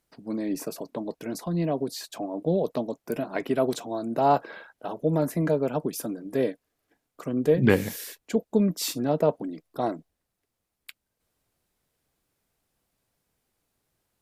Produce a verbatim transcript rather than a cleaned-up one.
부분에 있어서 어떤 것들은 선이라고 정하고 어떤 것들은 악이라고 정한다 라고만 생각을 하고 있었는데, 그런데 네. 조금 지나다 보니까